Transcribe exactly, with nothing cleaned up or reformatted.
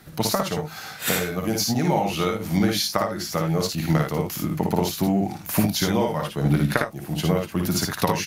postacią. No więc nie może w myśl starych stalinowskich metod po prostu funkcjonować, powiem delikatnie, funkcjonować w polityce ktoś,